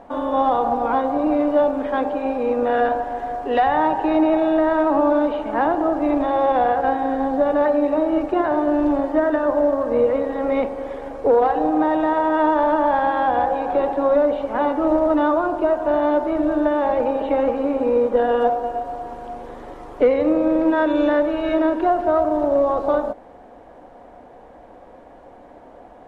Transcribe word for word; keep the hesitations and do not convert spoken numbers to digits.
الله عزيزا حكيما لكن الله يشهد بما أنزل إليك أنزله بعلمه والملائكة يشهدون وكفى بالله شهيدا إن الذين كفروا وصدوا